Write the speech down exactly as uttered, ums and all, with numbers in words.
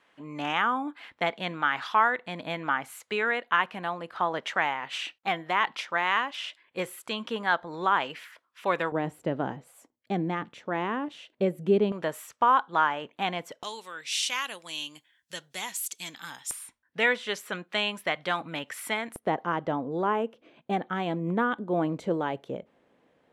now that in my heart and in my spirit, I can only call it trash. And that trash is stinking up life for the rest of us. And that trash is getting the spotlight and it's overshadowing the best in us. There's just some things that don't make sense that I don't like, and I am not going to like it.